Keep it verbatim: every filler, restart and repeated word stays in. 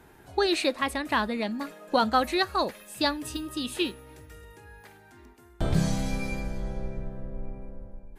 会是他想找的人吗？广告之后，相亲继续。